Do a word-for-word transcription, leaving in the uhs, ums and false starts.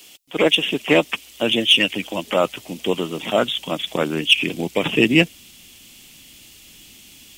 Durante esse tempo, a gente entra em contato com todas as rádios com as quais a gente firmou parceria